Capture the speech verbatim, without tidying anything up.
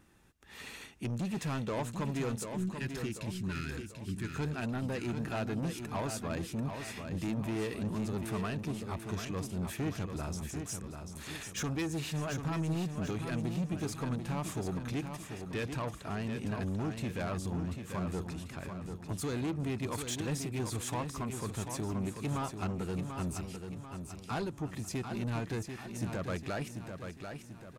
Im digitalen Dorf kommen wir uns unerträglich nahe und wir können einander eben gerade nicht ausweichen, indem wir in unseren vermeintlich abgeschlossenen Filterblasen sitzen. Schon wer sich nur ein paar Minuten durch ein beliebiges Kommentarforum klickt, der taucht ein in ein Multiversum von Wirklichkeiten. Und so erleben wir die oft stressige Sofortkonfrontation mit immer anderen Ansichten. Alle publizierten Inhalte sind dabei gleich